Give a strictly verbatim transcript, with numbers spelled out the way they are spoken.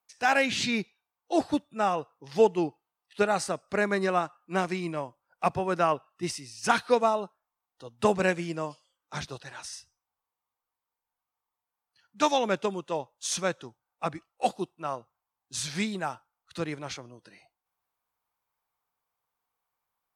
starejší ochutnal vodu, ktorá sa premenila na víno a povedal, ty si zachoval to dobré víno až doteraz. Dovolme tomuto svetu, aby ochutnal z vína, ktorý je v našom vnútri.